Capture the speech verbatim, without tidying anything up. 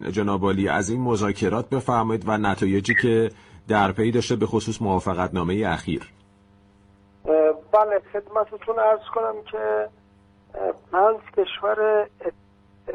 جناب عالی از این مذاکرات بفرمایید و نتایجی که در پی داشته به خصوص موافقتنامه اخیر. بله خدمتتون عرض کنم که پنج کشور